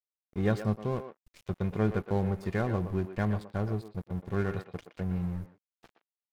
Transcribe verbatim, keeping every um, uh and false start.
И ясно то, что контроль такого материала будет прямо сказываться на контроле распространения.